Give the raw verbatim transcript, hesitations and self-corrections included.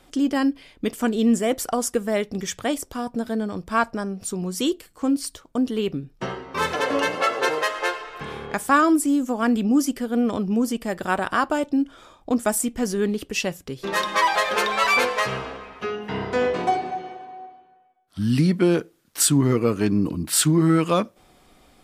Mitgliedern mit von ihnen selbst ausgewählten Gesprächspartnerinnen und Partnern zu Musik, Kunst und Leben. Erfahren Sie, woran die Musikerinnen und Musiker gerade arbeiten und was sie persönlich beschäftigt. Liebe Zuhörerinnen und Zuhörer,